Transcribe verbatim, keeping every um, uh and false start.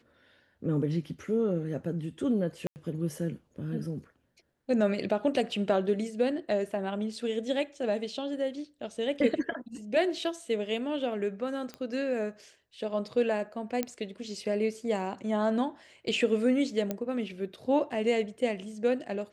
Mais en Belgique, il pleut, il n'y a pas du tout de nature près de Bruxelles, par exemple. Ouais, non, mais par contre, là que tu me parles de Lisbonne, euh, ça m'a remis le sourire direct, ça m'a fait changer d'avis. Alors, c'est vrai que Lisbonne, je pense que c'est vraiment genre le bon entre-deux, euh, genre entre la campagne, parce que du coup, j'y suis allée aussi il y a, il y a un an, et je suis revenue, j'ai dit à mon copain, mais je veux trop aller habiter à Lisbonne, alors